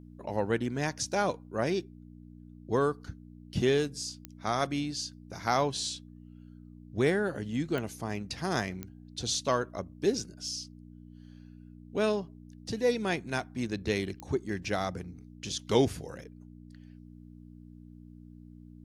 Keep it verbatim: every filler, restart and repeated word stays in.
already maxed out, right? Work, kids, hobbies, the house. Where are you going to find time to start a business? Well, today might not be the day to quit your job and just go for it.